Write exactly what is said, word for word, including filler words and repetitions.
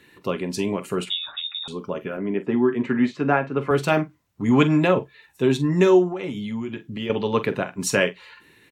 like and seeing what first look like. I mean, if they were introduced to that to the first time, we wouldn't know. There's no way you would be able to look at that and say,